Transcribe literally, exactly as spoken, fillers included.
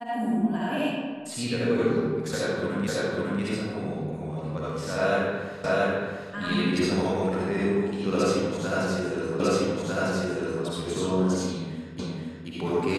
como una B. Sí, de acuerdo, exacto, uno empieza, uno empieza como, como a empatizar, y ah. empieza como a comprender un poquito las circunstancias, las circunstancias de las personas y, y, y por qué